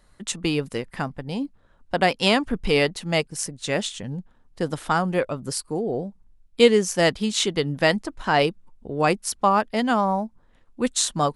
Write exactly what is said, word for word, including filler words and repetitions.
to be of their company, but I am prepared to make a suggestion to the founder of the school. It is that he should invent a pipe, white spot and all, which smokes